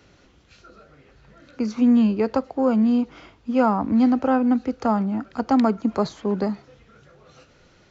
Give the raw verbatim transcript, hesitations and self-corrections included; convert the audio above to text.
извини я такое не я мне на правильном питание а там одни посуды